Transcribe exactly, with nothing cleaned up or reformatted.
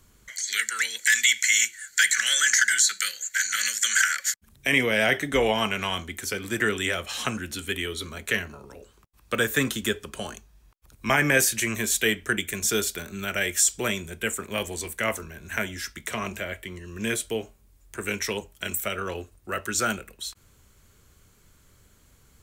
Liberal, N D P, they can all introduce a bill, and none of them have. Anyway, I could go on and on because I literally have hundreds of videos in my camera roll. But I think you get the point. My messaging has stayed pretty consistent in that I explain the different levels of government and how you should be contacting your municipal, provincial, and federal representatives.